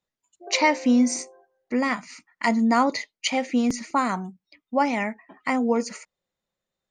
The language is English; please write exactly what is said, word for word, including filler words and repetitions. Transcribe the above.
Chaffin's Bluff and not Chaffin's Farm, where I was from.